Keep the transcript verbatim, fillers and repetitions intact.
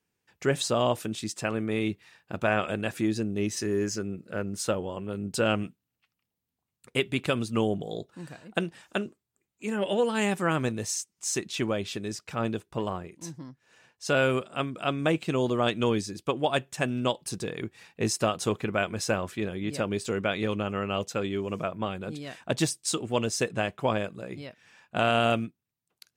drifts off, and she's telling me about her nephews and nieces and, and so on. And um, it becomes normal. Okay. And, and, you know, all I ever am in this situation is kind of polite. Mm-hmm. So I'm I'm making all the right noises. But what I tend not to do is start talking about myself. You know, you yeah. tell me a story about your nana and I'll tell you one about mine. I, yeah. I just sort of want to sit there quietly. Yeah. Um,